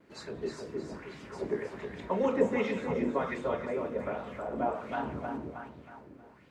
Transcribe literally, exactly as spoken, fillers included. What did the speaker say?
And what decisions did you find yourself making about about man?